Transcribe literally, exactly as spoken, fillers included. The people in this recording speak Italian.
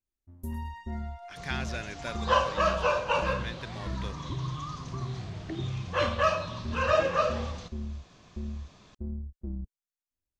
A casa nel tardo pomeriggio, totalmente morto.